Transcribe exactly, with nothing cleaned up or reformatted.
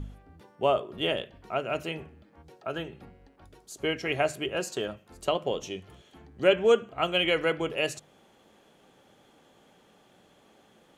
Well, yeah, I, I think I think Spirit Tree has to be S tier. It teleports you. Redwood, I'm gonna go Redwood S.